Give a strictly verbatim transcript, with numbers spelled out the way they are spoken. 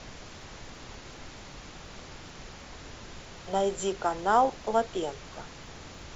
найди канал лапенко